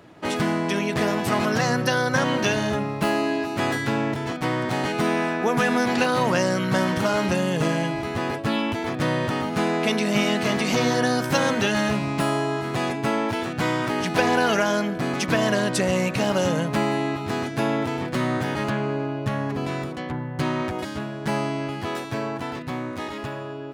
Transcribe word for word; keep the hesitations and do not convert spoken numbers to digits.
Do you come from a land down under, where women glow and men plunder? Can you hear, can you hear the thunder? You better run, you better take cover.